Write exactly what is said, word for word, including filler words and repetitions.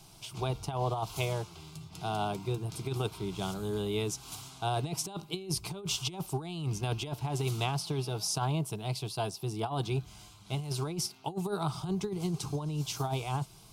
wet toweled off hair. Uh, good. That's a good look for you, John. It really, really is. Uh, next up is Coach Jeff Rains. Now, Jeff has a Master's of Science in Exercise Physiology and has raced over one hundred twenty triathletes.